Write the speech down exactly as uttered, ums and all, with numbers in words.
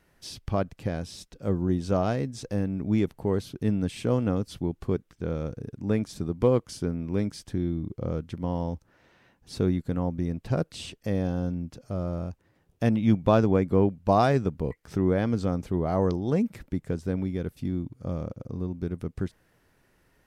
podcast uh, resides. And we, of course, in the show notes, will put uh, links to the books and links to uh, Jamal, so you can all be in touch. And uh, and you, by the way, go buy the book through Amazon through our link, because then we get a few uh, a little bit of a per-